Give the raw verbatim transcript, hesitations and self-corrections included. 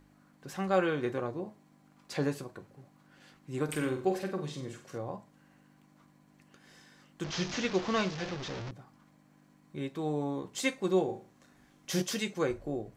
또 상가를 내더라도 잘 될 수밖에 없고, 이것들을 꼭 살펴보시는 게 좋고요. 또 주출입구 코너인지 살펴보셔야 됩니다. 이 또 출입구도 주출입구가 있고